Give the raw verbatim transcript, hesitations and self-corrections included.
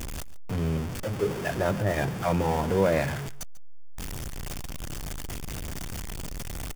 อืมแล้วแต่เอามอด้วยอ่ะ